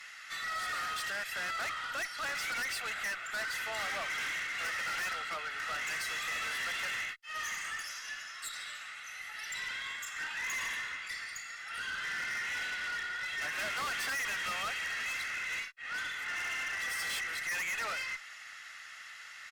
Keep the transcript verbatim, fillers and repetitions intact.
Staffan, make, make plans for next weekend. Match five. Well, I reckon the men will probably be playing next weekend. nineteen and nine. Just as she was getting into it.